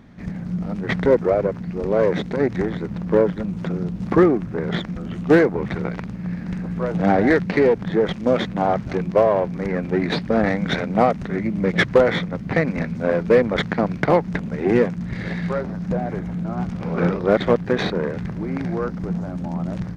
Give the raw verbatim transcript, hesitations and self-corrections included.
understood right up to the last stages that the president uh, approved this and was agreeable to it. Now, your kid just must not involve me in these things and not even express an opinion. Uh, they must come talk to me. And the president, that is not. Well, that's what they said. We worked with them on it.